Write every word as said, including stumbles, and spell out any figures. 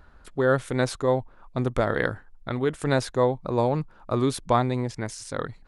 wear Finnesko on the barrier, and with Finnesko alone, a loose binding is necessary.